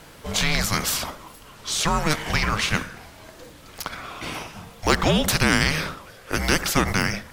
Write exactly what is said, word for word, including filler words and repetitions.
Jesus. Servant leadership. My goal today and next Sunday